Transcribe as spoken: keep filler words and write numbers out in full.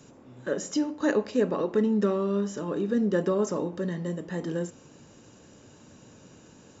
uh, still quite okay about opening doors or even their doors are open and then the peddlers